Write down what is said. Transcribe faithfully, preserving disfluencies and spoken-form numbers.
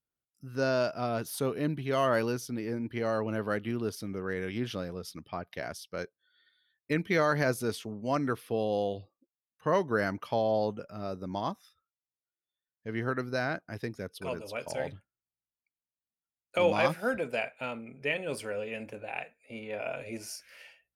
The, uh so NPR, I listen to NPR whenever I do listen to the radio. Usually, I listen to podcasts, but NPR has this wonderful program called, uh, The Moth. Have you heard of that? I think that's what Called the it's what, sorry? called. The Oh, I've Moth? heard of that. Um, Daniel's really into that. He, uh, he's